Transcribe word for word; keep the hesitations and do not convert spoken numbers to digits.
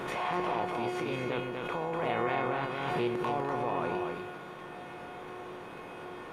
head office in the Torre in Uruguay.